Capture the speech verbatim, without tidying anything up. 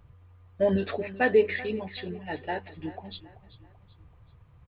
On ne trouve pas d'écrit mentionnant la date de construction.